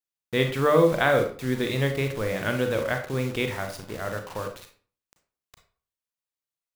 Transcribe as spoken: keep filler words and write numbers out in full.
They drove out through the inner gateway and under the echoing gatehouse of the outer court.